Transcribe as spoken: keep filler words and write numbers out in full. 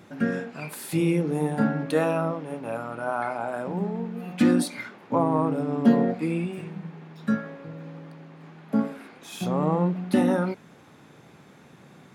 I'm feeling down and out. I just wanna be something